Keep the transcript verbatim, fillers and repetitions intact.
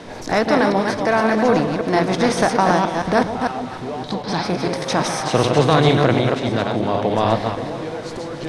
A je to nemoc, která nebolí. Ne vždy se ale dá to zachytit včas. S rozpoznáním prvních příznaků má pomáhat